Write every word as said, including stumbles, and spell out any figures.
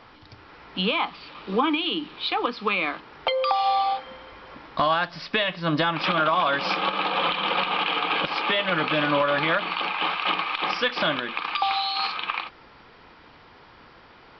Yes, one E. Show us where. Oh, I have to spin it because I'm down to two hundred dollars. A spin would have been in order here. six hundred.